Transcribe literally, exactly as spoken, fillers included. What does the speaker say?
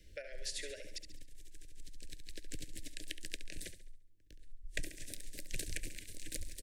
but I was too late.